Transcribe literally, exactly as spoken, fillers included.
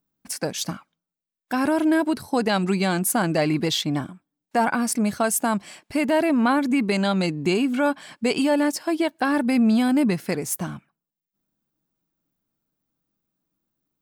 داشتم. قرار نبود خودم روی آن صندلی بشینم. در اصل می‌خواستم پدر مردی به نام دیو را به ایالت‌های غرب میانه بفرستم.